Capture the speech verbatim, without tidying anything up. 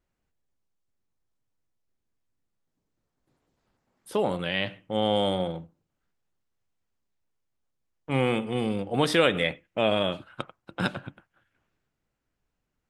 そうね。うん。うんうん。面白いね。うん。